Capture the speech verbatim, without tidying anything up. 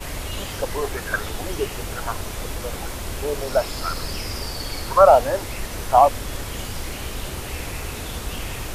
İç kapı mekanizmini geçirme mahsuslarına Buna rağmen saat